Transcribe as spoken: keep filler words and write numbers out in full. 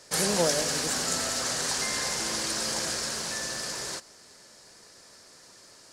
된 거예요.